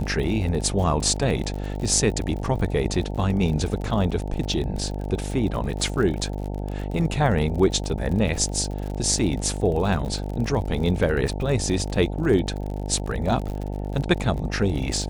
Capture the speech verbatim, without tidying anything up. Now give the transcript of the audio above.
tree in its wild state is said to be propagated by means of a kind of pigeons that feed on its fruit, in carrying which to their nests the seeds fall out and dropping in various places take root, spring up and become trees.